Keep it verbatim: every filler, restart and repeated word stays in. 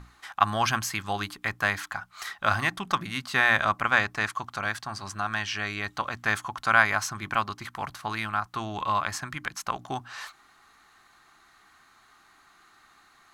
a môžem si voliť é té efka. Hneď tuto vidíte prvé é té efko, ktoré je v tom zozname, že je to é té efko, ktoré ja som vybral do tých portfólií na tú es end pí päťsto.